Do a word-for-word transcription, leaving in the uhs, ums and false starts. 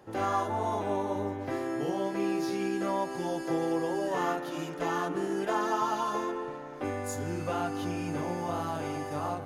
歌おうもみじの心は北村椿の愛か